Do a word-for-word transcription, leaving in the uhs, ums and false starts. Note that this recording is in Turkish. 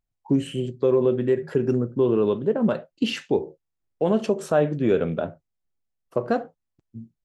huysuzluklar olabilir, kırgınlıklar olabilir ama iş bu. Ona çok saygı duyuyorum ben. Fakat